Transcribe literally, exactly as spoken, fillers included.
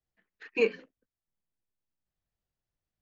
Porque